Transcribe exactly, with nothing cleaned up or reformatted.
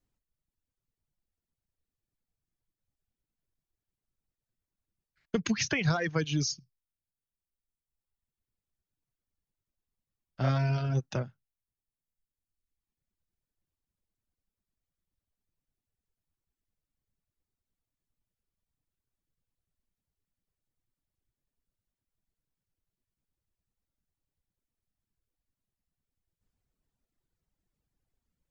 Por que você tem raiva disso? Ah, tá.